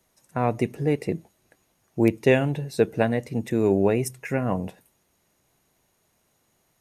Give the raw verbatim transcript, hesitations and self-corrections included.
are depleted, we turned the planet into a waste ground.